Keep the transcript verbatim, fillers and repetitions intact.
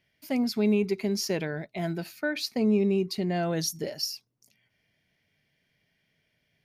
Things we need to consider, and the first thing you need to know is this.